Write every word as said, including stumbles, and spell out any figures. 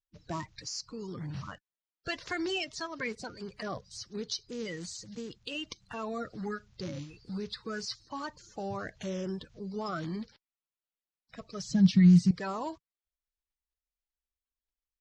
back to school or not. But for me, it celebrates something else, which is the eight-hour workday, which was fought for and won a couple of centuries ago